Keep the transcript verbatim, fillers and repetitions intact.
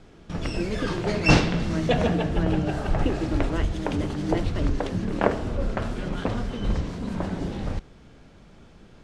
You make it easier, my, my, my cube is on the right, my left, left side.